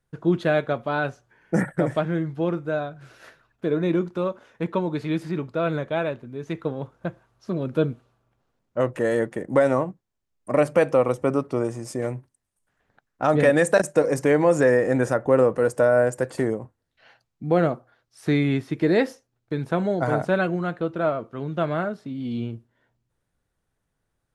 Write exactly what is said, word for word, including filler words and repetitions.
escucha, capaz, capaz no le importa. Pero un eructo es como que si lo hubieses eructado en la cara, ¿entendés? Es como, es un montón. Ok, ok. Bueno, respeto, respeto tu decisión. Aunque en Bien, esta estu- estuvimos de- en desacuerdo, pero está, está chido. bueno, si, si querés, pensamos, Ajá. pensar en alguna que otra pregunta más y,